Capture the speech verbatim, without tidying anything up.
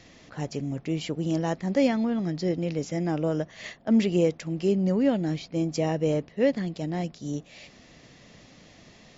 가직 뭐 주시고인라 단다 양원은 저 내레세나로라 아메리게 총계 뉴욕 나시된 자베 표단견하기